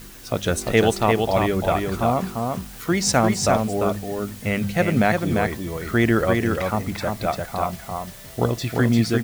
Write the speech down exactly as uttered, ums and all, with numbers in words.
such as tabletop audio dot com, free sounds dot org, and Kevin MacLeod, creator of Computech dot com. Royalty-free music